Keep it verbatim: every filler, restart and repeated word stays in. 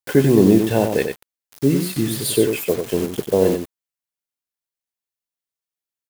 Creating a new topic, please use the search function to find